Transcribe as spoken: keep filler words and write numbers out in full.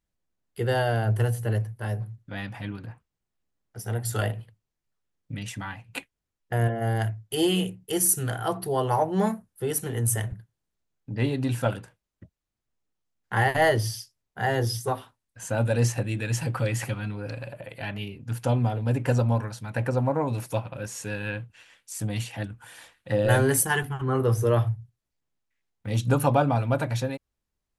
كده تلاتة تلاتة تعادل. تمام، حلو ده. أسألك سؤال. ماشي معاك. آه إيه اسم أطول عظمة في جسم الإنسان؟ دي دي الفخدة. عاش عاش صح. بس انا دارسها دي دارسها كويس كمان، ويعني ضفتها المعلومات دي كذا مرة، سمعتها كذا مرة وضفتها، بس بس ماشي حلو. لا آه، أنا لسه عارفها النهاردة بصراحة. ماشي ضيفها بقى لمعلوماتك عشان ايه.